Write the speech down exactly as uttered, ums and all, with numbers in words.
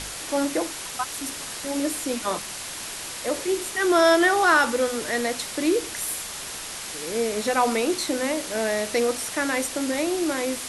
Quando que eu assisto filme assim, ó. Eu fim de semana eu abro é, Netflix, eh, geralmente, né? Eh, tem outros canais também, mas